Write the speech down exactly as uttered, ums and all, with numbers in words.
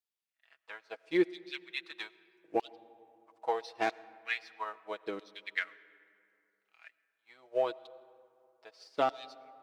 There's a few things that we need to do. One, of course, have a place where Windows is going to go. Uh, you want the size